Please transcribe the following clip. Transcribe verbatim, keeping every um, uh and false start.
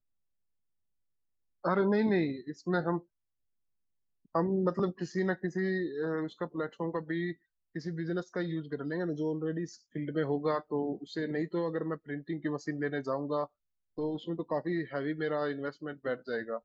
अरे नहीं नहीं, इसमें हम हम मतलब किसी ना किसी अ, उसका प्लेटफॉर्म का भी किसी बिजनेस का यूज कर लेंगे ना, जो ऑलरेडी इस फील्ड में होगा तो उसे। नहीं तो अगर मैं प्रिंटिंग की मशीन लेने जाऊंगा तो उसमें तो काफी हैवी मेरा इन्वेस्टमेंट बैठ जाएगा।